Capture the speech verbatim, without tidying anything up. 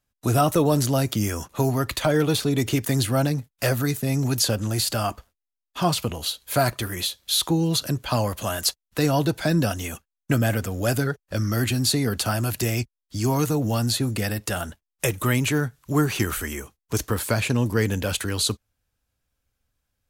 Without the ones like you, who work tirelessly to keep things running, everything would suddenly stop. Hospitals, factories, schools, and power plants, they all depend on you. No matter the weather, emergency, or time of day, you're the ones who get it done. At Grainger, we're here for you with professional-grade industrial support.